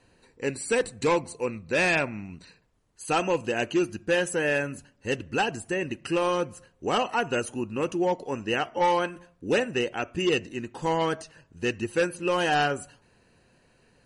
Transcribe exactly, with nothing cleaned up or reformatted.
and set dogs on them. Some of the accused persons had blood-stained clothes, while others could not walk on their own when they appeared in court, the defense lawyers